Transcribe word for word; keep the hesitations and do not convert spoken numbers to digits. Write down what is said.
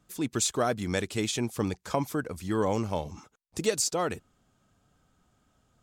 prescribe you medication from the comfort of your own home. To get started,